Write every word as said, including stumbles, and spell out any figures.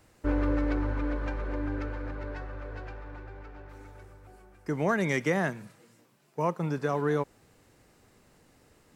Good morning again. Welcome to Del Rio.